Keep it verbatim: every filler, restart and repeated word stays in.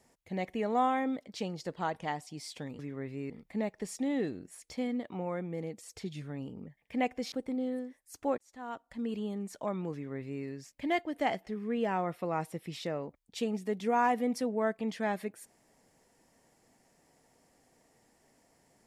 Connect the alarm, change the podcast you stream. Review. Connect the snooze, ten more minutes to dream. Connect the sh- with the news, sports talk, comedians, or movie reviews. Connect with that three-hour philosophy show. Change the drive into work and traffic.